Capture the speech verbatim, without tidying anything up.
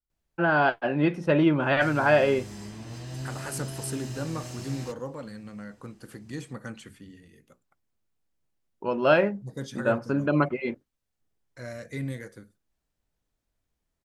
انا نيتي سليمه، هيعمل معايا ايه؟ على حسب فصيلة دمك، ودي مجربة لأن أنا كنت في الجيش ما كانش فيه بقى. والله. ما كانش حاجة انت فصيل بتضرب. دمك ايه؟ آه، ايه نيجاتيف.